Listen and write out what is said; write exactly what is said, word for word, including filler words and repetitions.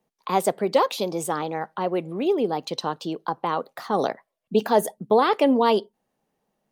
As a production designer, I would really like to talk to you about color, because black and white